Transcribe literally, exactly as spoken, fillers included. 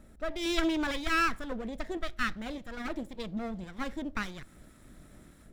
ก็ดียังมีมารยาทสรุปวันนี้จะขึ้นไปอัดไหมหรือจะรอให้ถึงสิบเอ็ดโมงถึงจะค่อยขึ้นไปอ่ะ